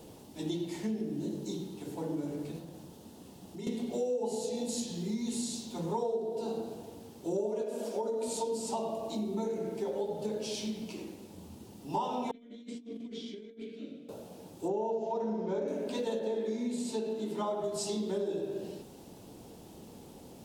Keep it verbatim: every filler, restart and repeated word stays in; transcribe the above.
men de kunne ikke formørke det. Mitt åsyns lys strålte over et folk som satt i mørke og dødsskygge. Mange var de som forsøkte å formørke dette lyset ifra Guds himmel.